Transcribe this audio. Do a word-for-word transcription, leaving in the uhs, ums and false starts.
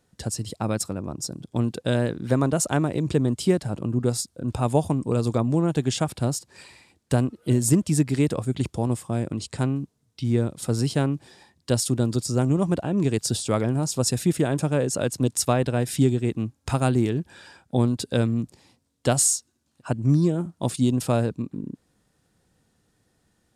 tatsächlich arbeitsrelevant sind. Und äh, wenn man das einmal implementiert hat und du das ein paar Wochen oder sogar Monate geschafft hast, dann äh, sind diese Geräte auch wirklich pornofrei und ich kann dir versichern, dass du dann sozusagen nur noch mit einem Gerät zu strugglen hast, was ja viel, viel einfacher ist als mit zwei, drei, vier Geräten parallel. Und ähm, das hat mir auf jeden Fall